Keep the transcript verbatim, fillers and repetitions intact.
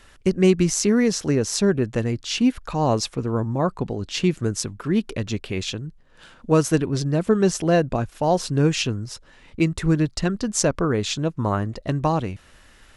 It may be seriously asserted that a chief cause for the remarkable achievements of Greek education was that it was never misled by false notions into an attempted separation of mind and body.